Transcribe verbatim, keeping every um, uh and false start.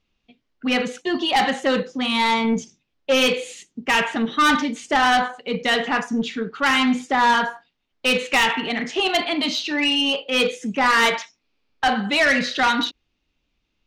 We have a spooky episode planned. It's got some haunted stuff. It does have some true crime stuff. It's got the entertainment industry. It's got a very strong